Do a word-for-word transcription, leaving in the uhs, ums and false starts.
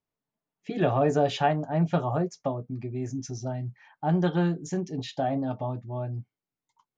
Viele Häuser scheinen einfache Holzbauten gewesen zu sein, andere sind in Stein erbaut worden.